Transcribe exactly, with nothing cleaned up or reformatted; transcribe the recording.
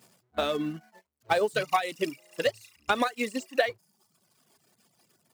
Um, I also hired him for this. I might use this today.